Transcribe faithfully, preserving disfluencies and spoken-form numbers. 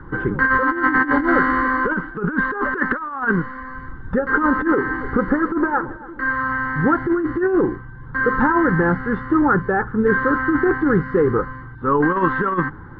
That's the Decepticons! DEFCON two, prepare for battle. What do we do? The Powered Masters still aren't back from their search for Victory Saber. So we'll show